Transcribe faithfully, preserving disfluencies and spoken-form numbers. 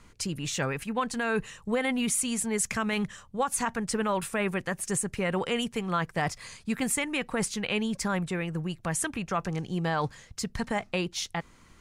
T V show. If you want to know when a new season is coming, what's happened to an old favourite that's disappeared, or anything like that, you can send me a question anytime during the week by simply dropping an email to pippa h at